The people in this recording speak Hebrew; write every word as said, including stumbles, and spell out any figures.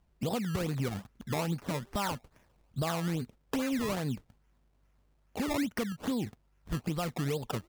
לא רק בלגיה, באו מצרפת, באו מאינגלנד. כולם התקבצו. פסטיבל קולורקה